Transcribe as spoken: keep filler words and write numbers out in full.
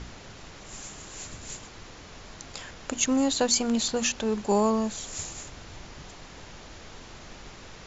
почему я совсем не слышу твой голос